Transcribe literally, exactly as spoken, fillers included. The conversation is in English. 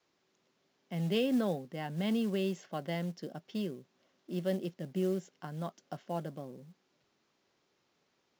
And they know there are many ways for them to appeal, even if the bills are not affordable.